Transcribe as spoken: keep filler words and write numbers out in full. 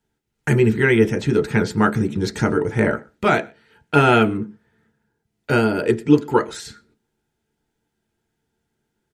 I mean, if you're going to get a tattoo, though, it's kind of smart because you can just cover it with hair. But um, uh, it looked gross.